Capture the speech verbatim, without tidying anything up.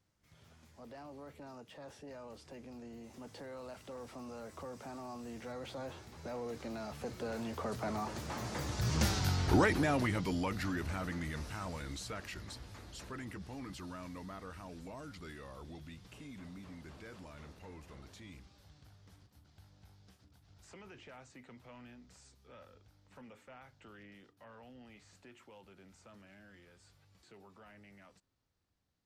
While Dan was working on the chassis, I was taking the material left over from the quarter panel on the driver's side. That way we can uh, fit the new quarter panel. Right now we have the luxury of having the Impala in sections. Spreading components around, no matter how large they are, will be key to meeting the deadline imposed on the team. Some of the chassis components uh, from the factory are only stitch welded in some areas, so we're grinding out